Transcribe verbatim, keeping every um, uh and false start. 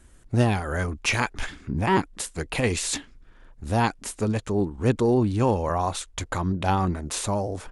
There, old chap, that's the case. That's the little riddle you're asked to come down and solve.